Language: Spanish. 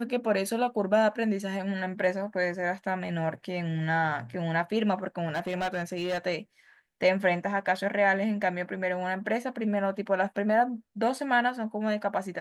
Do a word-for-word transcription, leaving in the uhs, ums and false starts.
porque por eso la curva de aprendizaje en una empresa puede ser hasta menor que en una, que en una firma, porque en una firma tú enseguida te, te enfrentas a casos reales, en cambio primero en una empresa, primero tipo las primeras dos semanas son como de capacitación